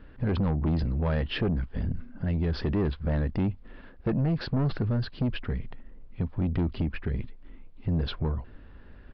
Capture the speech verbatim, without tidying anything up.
There's no reason why it shouldn't have been. I guess it is vanity that makes most of us keep straight, if we do keep straight in this world.